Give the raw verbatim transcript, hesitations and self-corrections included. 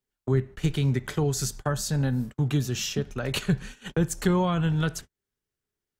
with picking the closest person and who gives a shit. Like, let's go on and let's